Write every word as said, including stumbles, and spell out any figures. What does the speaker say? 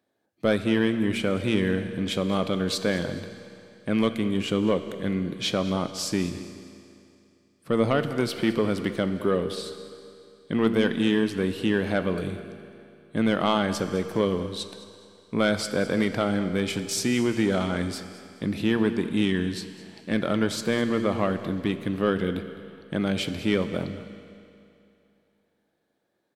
By hearing you shall hear and shall not understand, and looking you shall look and shall not see. For the heart of this people has become gross, and with their ears they hear heavily, and their eyes have they closed, lest at any time they should see with the eyes, and hear with the ears, and understand with the heart and be converted, and I should heal them.